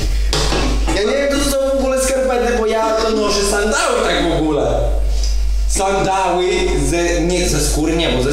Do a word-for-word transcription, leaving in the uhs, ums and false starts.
Ja neviem, kto to sú v ogóle skarpety, lebo ja to noszę sandały tak w ogóle. Sandały ze, nie ze skóry, nie, bo ze